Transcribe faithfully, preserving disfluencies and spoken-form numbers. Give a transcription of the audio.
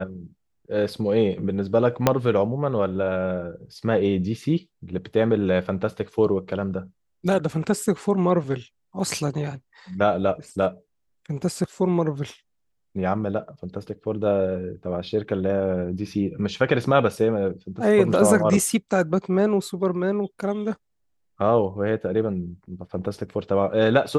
أم- اسمه ايه بالنسبة لك، مارفل عموما ولا اسمها ايه، دي سي اللي بتعمل فانتاستيك فور والكلام ده؟ لا، ده فانتاستيك فور مارفل اصلا يعني. لا لا بس لا. فانتاستيك فور مارفل. يا عم لا، فانتاستيك فور ده تبع الشركة اللي هي دي سي، مش فاكر اسمها، بس هي فانتاستيك اي، فور انت مش تبع قصدك دي مارفل. سي بتاعت باتمان وسوبرمان والكلام ده؟ اه وهي تقريبا فانتاستيك فور تبع، آه لا